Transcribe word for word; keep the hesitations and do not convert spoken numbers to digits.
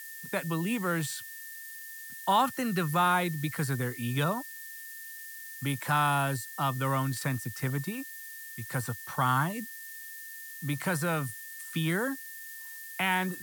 that believers often divide because of their ego, because of their own sensitivity, because of pride, because of fear. And